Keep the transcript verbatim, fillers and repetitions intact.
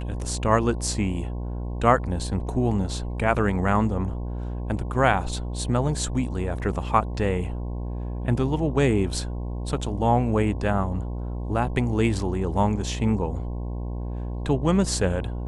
looked at the starlit sea, darkness and coolness gathering round them, and the grass smelling sweetly after the hot day, and the little waves, such a long way down, lapping lazily along the shingle, till Wemyss said,